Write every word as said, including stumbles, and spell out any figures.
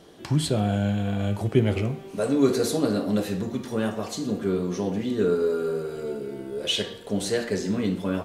Pousse à un groupe émergent? Bah nous, de toute façon, on a, on a fait beaucoup de premières parties, donc euh, aujourd'hui, euh, à chaque concert, quasiment, il y a une première